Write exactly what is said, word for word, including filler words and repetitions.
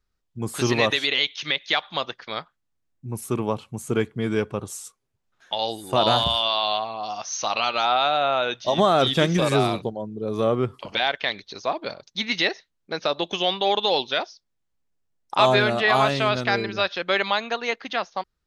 Mısır Kuzinede var. bir ekmek yapmadık mı? Mısır var. Mısır ekmeği de yaparız. Sarar. Allah sarar ha. Ama Ciddili erken gideceğiz o sarar. zaman biraz abi. Tabii erken gideceğiz abi. Gideceğiz. Mesela dokuz onda orada olacağız. Abi Aynen, önce yavaş yavaş aynen kendimizi öyle. aç. Böyle mangalı yakacağız.